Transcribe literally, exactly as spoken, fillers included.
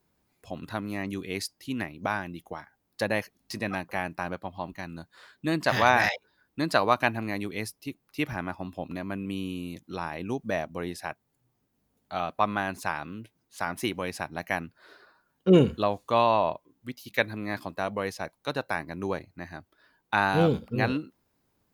ผมทำงาน ยู เอ็กซ์ ที่ไหนบ้างดีกว่าจะได้จินตนาการตามไปพร้อมๆกันเนอะเนื่องจากว่าเนื่องจากว่าการทำงาน ยู เอ็กซ์ ที่ที่ผ่านมาของผมเนี่ยมันมีหลายรูปแบบบริษัทเอ่อประมาณสาม สาม สี่บริษัทละกันอืมแล้วก็วิธีการทำงานของแต่ละบริษัทก็จะต่างกันด้วยนะครับอ่างั้น